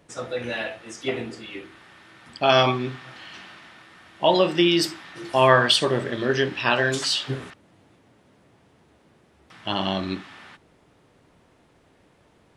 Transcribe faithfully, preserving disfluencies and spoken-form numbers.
something that is given to you? Um, all of these are sort of emergent patterns. Um,